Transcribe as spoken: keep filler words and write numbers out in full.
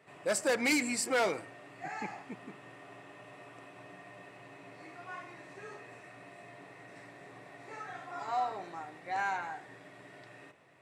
That's that meat he's smelling. Oh my God.